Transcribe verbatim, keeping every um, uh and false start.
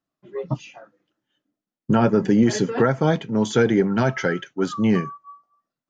Neither the use of graphite nor sodium nitrate was new.